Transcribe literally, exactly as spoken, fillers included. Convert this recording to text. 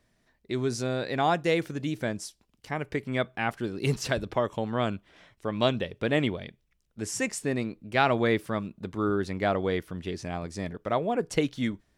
It was uh, an odd day for the defense, kind of picking up after the inside the park home run from Monday. But anyway, the sixth inning got away from the Brewers and got away from Jason Alexander. But I want to take you